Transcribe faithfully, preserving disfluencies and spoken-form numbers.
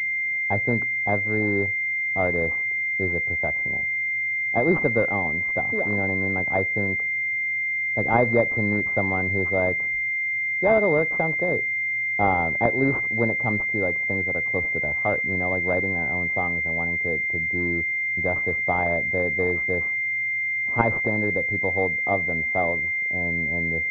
I think every artist is a perfectionist, at least of their own stuff. Yeah. You know what I mean? Like, I think, like, I've yet to meet someone who's like, yeah, that'll work, sounds great. Um, at least when it comes to, like, things that are close to their heart, you know, like writing their own songs and wanting to, to do justice by it. There, there's this high standard that people hold of themselves, and, and this